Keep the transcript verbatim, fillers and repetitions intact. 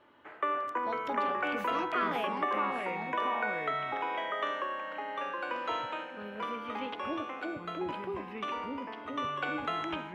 Falta de alguém. Só Palem, só Palem. Vai, vai, vai, vai. Pula, pula, pula, pula.